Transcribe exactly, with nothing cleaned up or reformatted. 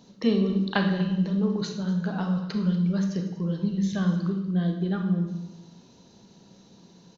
Ntewe agahinda no gusanga abaturanyi basekura nk'ibisanzwe nagera mu